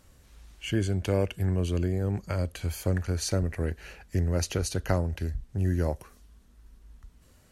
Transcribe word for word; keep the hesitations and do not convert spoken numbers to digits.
She is interred in mausoleum at Ferncliff Cemetery in Westchester County, New York.